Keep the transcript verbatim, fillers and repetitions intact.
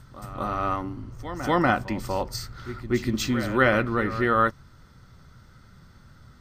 um, format, format defaults. defaults. We can, we can choose red, red right here. Are